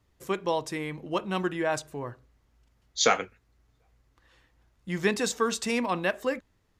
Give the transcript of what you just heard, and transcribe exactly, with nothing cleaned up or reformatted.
football team, what number do you ask for? Seven. Juventus first team on Netflix?